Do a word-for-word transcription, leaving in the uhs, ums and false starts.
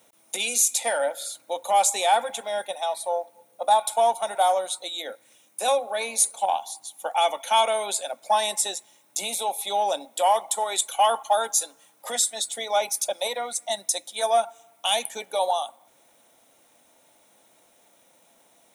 These tariffs will cost the average American household about twelve hundred dollars a year. They'll raise costs for avocados and appliances, diesel fuel and dog toys, car parts and Christmas tree lights, tomatoes and tequila. I could go on.